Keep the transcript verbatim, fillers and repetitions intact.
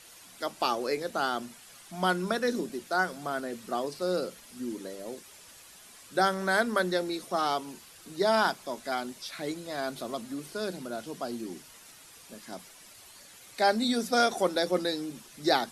กระเป๋าเองก็ตามมันไม่ได้ถูกติดตั้งมาในเบราว์เซอร์อยู่แล้วดังนั้นมันยังมีความยากต่อการใช้งานสำหรับยูเซอร์ธรรมดาทั่วไปอยู่นะครับการที่ยูเซอร์คนใดคนหนึ่งอยาก